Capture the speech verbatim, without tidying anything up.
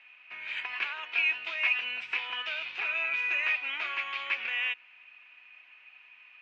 I'll keep waiting for the perfect moment.